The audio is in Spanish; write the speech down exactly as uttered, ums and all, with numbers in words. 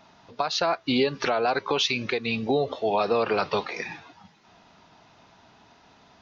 Pasa y entra al arco sin que ningún jugador la toque.